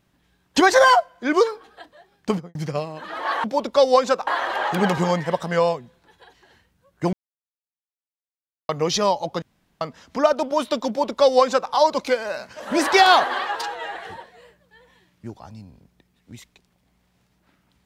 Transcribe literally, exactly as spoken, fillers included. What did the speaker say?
김하찬아 일 분 논평입니다. 보드카 원샷 일 분 논평은 해박하며 용 러시아어까지 블라드 보스터크 보드카 원샷 아우도케 위스키야 욕 아닌 위스키